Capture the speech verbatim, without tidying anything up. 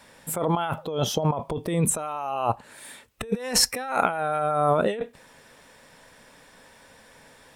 fermato insomma potenza tedesca eh, e